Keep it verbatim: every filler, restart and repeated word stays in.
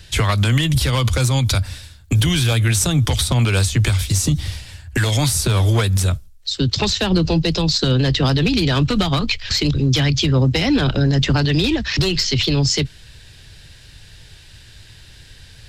sur A deux mille qui représente douze virgule cinq pour cent de la superficie. Laurence Roued. Ce transfert de compétences Natura deux mille, il est un peu baroque. C'est une directive européenne, Natura deux mille, donc c'est financé